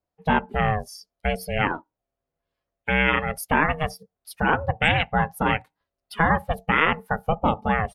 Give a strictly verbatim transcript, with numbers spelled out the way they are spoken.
dubbed as A C L. And it started this strong debate where it's like, turf is bad for football players.